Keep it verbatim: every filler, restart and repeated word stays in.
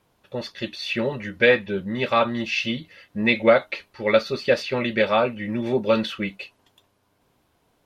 Circonscription du baie de Miramichi-Neguac pour l'Association libérale du Nouveau-Brunswick.